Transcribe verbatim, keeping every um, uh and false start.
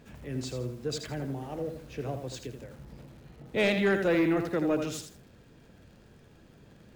And so this kind of model should help us get there. And you're at the North Dakota Legis-